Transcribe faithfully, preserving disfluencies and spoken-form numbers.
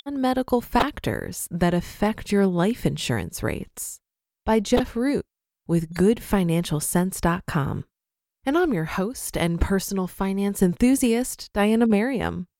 non-medical factors that affect your life insurance rates by Jeff Root with good financial sense dot com. And I'm your host and personal finance enthusiast, Diana Merriam.